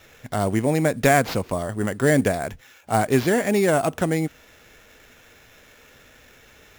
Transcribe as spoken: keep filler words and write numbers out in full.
Uh, we've only met Dad so far. We met Granddad. Uh, is there any uh, upcoming